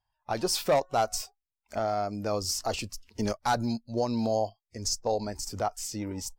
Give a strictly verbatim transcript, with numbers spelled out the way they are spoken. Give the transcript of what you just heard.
I just felt that um, there was I should you know add one more installment to that series